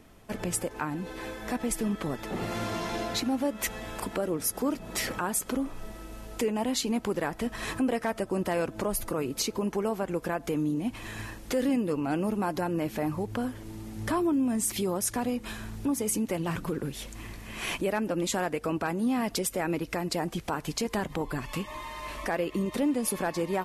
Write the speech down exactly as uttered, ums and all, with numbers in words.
peste ani, ca peste un pod. Și mă văd cu părul scurt, aspru, tânără și nepudrată, îmbrăcată cu un taior prost croit și cu un pulover lucrat de mine, târându-mă în urma doamnei Fenhooper ca un mânsfios care nu se simte în largul lui. Eram domnișoara de companie a acestei americance antipatice, dar bogate, care, intrând în sufrageria